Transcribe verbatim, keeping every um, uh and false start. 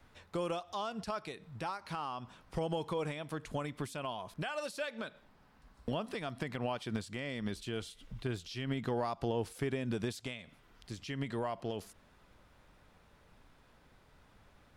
Go to untuck it dot com, promo code HAM for twenty percent off. Now to the segment. One thing I'm thinking watching this game is just, does Jimmy Garoppolo fit into this game? Does Jimmy Garoppolo